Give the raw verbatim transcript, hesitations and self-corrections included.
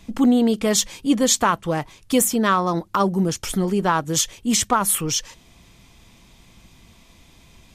eponímicas e da estátua, que assinalam algumas personalidades e espaços